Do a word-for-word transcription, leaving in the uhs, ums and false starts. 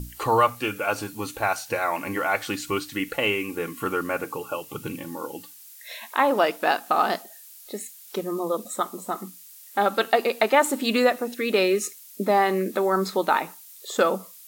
corrupted as it was passed down, and you're actually supposed to be paying them for their medical help with an emerald. I like that thought. Just give them a little something, something. Uh, but I, I guess if you do that for three days, then the worms will die. So